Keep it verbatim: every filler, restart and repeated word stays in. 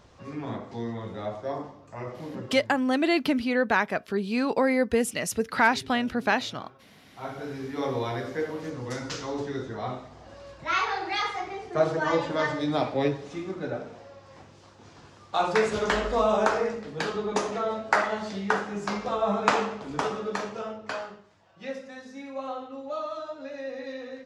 Get unlimited computer backup for you or your business with CrashPlan Professional.